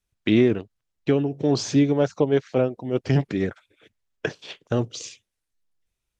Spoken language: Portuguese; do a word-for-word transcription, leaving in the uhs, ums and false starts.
tempero que eu não consigo mais comer frango com meu tempero. Não, ps-